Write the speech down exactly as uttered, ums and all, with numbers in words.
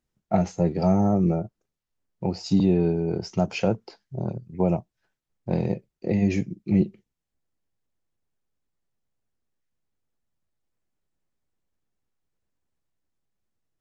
Instagram, aussi euh, Snapchat. euh, voilà. Et, et je, oui,